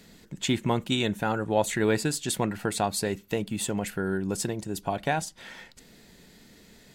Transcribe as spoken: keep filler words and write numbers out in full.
Chief Monkey and founder of Wall Street Oasis. Just wanted to first off say thank you so much for listening to this podcast.